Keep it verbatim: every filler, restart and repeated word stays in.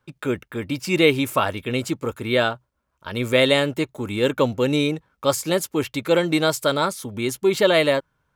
कटकटीची रे ही फारीकणेची प्रक्रिया, आनी वेल्यान ते कुरियर कंपनीन कसलेंच स्पश्टीकरण दिनासतना सुबेज पयशे लायल्यात.